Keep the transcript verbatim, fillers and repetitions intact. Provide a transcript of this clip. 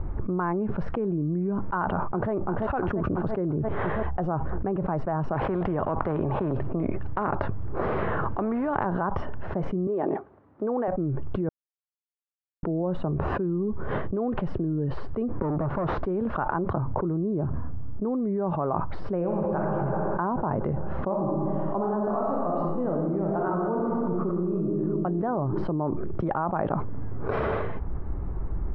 mange forskellige myrearter, omkring, omkring tolv tusind forskellige. Altså, man kan faktisk være så heldig at opdage en helt ny art. Og myrer er ret fascinerende. Nogle af dem dyrker sporer som føde. Nogle kan smide stinkbomber for at stjæle fra andre kolonier. Nogle myrer holder slaver, der kan arbejde for dem. Og man har altså også observeret myrer, der render rundt i kolonien og lader, som om de arbejder.